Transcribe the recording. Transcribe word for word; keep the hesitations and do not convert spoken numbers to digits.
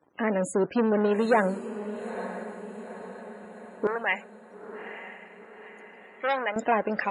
อ่านหนังสือพิมพ์วันนี้หรือยังรู้ไหมเรื่องนั้นกลายเป็นข่าว